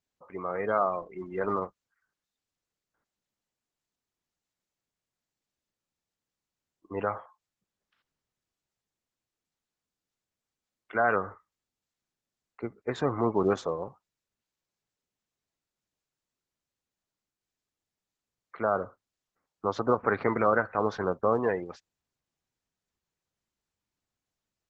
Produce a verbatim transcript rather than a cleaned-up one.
primavera o invierno. Mira, claro, que eso es muy curioso, ¿no? Claro. Nosotros, por ejemplo, ahora estamos en otoño y